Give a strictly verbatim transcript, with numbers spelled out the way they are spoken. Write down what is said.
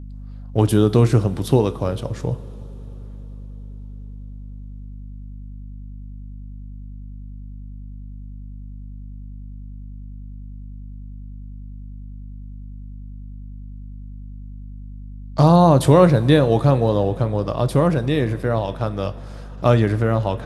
我觉得都是很不错的科幻小说。啊，球状闪电我看过的，我看过的啊，球状闪电也是非常好看的，啊，也是非常好看。